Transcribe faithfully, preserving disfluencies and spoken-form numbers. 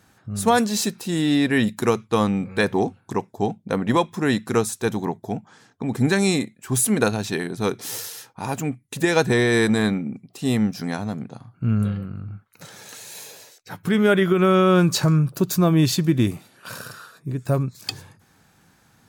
음. 스완지 시티를 이끌었던 때도 그렇고 그다음에 리버풀을 이끌었을 때도 그렇고 뭐 굉장히 좋습니다 사실. 그래서 아, 좀 기대가 되는 팀 중에 하나입니다. 음. 네. 자, 프리미어리그는 참 토트넘이 십일 위. 하, 이게 참